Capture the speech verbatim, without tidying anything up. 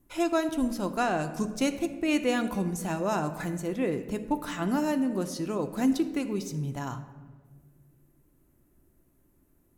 해관 총서가 국제 택배에 대한 검사와 관세를 대폭 강화하는 것으로 관측되고 있습니다.